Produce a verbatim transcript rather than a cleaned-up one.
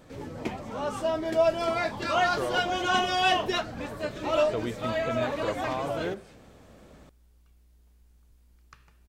So we can connect our positive.